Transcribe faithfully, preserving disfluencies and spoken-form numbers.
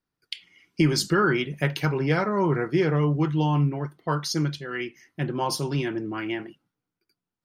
He was buried at Caballero Rivera Woodlawn North Park Cemetery and Mausoleum in Miami.